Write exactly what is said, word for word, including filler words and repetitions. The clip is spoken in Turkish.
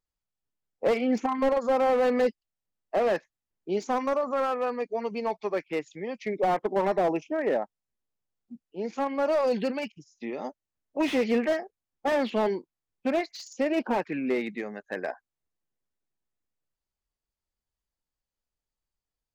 E, insanlara zarar vermek, evet, insanlara zarar vermek onu bir noktada kesmiyor. Çünkü artık ona da alışıyor ya. İnsanları öldürmek istiyor. Bu şekilde en son süreç seri katilliliğe gidiyor mesela.